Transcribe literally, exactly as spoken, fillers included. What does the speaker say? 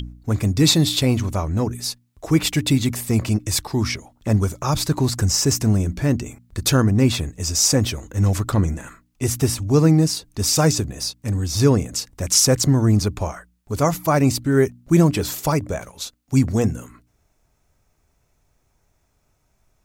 When conditions change without notice, quick strategic thinking is crucial, and with obstacles consistently impending, determination is essential in overcoming them. It's this willingness, decisiveness, and resilience that sets Marines apart. With our fighting spirit, we don't just fight battles, we win them.